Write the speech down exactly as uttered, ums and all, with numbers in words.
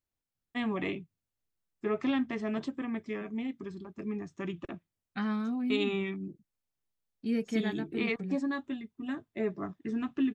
Me demoré. Creo que la empecé anoche, pero me quedé dormida y por eso la terminé hasta ahorita. Ah, bueno. Eh, ¿Y de qué era la sí, es que película? es una película, Eva, es una película